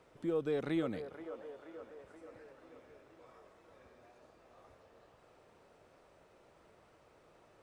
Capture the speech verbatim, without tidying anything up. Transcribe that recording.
de Río Negro.